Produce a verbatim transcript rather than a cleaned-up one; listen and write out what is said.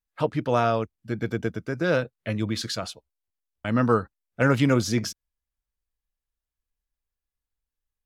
help people out, da, da, da, da, da, da, and you'll be successful. I remember, I don't know if you know Zig